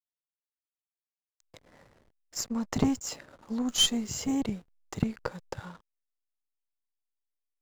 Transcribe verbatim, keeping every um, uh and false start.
смотреть лучшие серии три кота